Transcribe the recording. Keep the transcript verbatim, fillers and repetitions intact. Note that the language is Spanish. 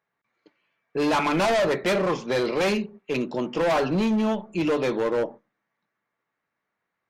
La manada de perros del rey encontró al niño y lo devoró.